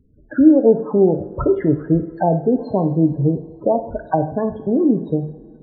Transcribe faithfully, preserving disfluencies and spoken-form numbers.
Cuire au four préchauffé à deux cents degrés quatre à cinq minutes.